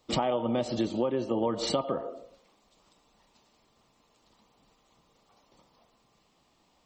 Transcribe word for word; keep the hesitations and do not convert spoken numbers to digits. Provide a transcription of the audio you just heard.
The title of the message is, What is the Lord's Supper?